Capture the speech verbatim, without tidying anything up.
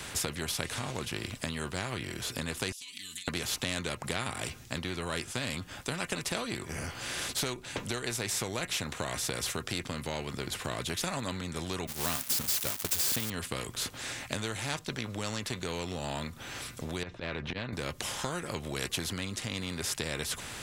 of your psychology and your values. And if they think you're going to be a stand-up guy and do the right thing, they're not going to tell you. Yeah. So there is a selection process for people involved with those projects. I don't I mean the little grunts and stuff, but the senior folks. And they have to be willing to go along with that agenda, part of which is maintaining the status quo.